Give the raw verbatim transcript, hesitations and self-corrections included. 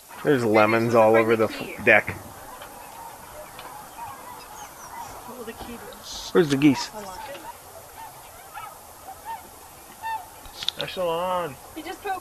There's lemons all over the deck. What will the key do? Where's the geese? Unlock it. Echelon. You just put